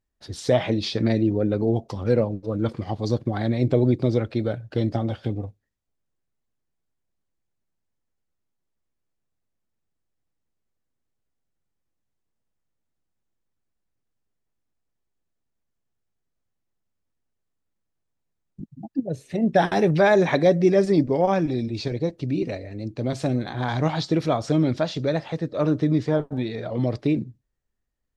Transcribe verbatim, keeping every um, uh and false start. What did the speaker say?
في الساحل الشمالي ولا جوه القاهرة ولا في محافظات معينة؟ انت وجهة نظرك ايه بقى، كان انت عندك خبرة؟ بس انت عارف بقى الحاجات دي لازم يبيعوها ل- لشركات كبيرة. يعني انت مثلا هروح اشتري في العاصمة، ما ينفعش يبقى لك حتة ارض تبني فيها ب- عمارتين.